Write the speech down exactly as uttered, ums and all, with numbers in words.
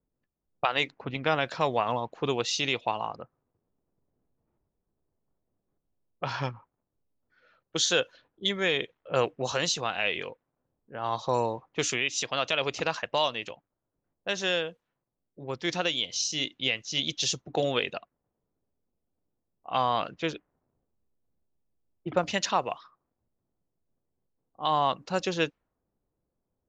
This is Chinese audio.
把那个苦尽甘来看完了，哭得我稀里哗啦的。不是因为呃，我很喜欢 I U，然后就属于喜欢到家里会贴他海报那种，但是我对他的演戏演技一直是不恭维的啊，就是一般偏差吧啊，他就是